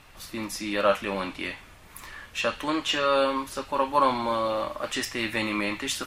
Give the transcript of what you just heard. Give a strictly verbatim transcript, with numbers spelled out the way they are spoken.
Sfinții Ierarhi Leontie. Și atunci să coroborăm aceste evenimente și să